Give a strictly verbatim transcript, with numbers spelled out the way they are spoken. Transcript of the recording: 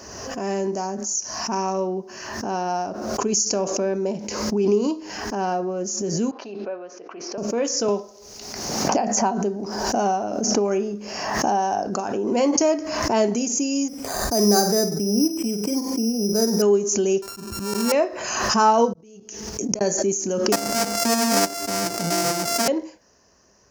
And that's how uh, Christopher met Winnie. Uh, was the zookeeper was the Christopher. So that's how the uh, story uh, got invented. And this is another beach. You can see, even though it's Lake Superior, how big does this look?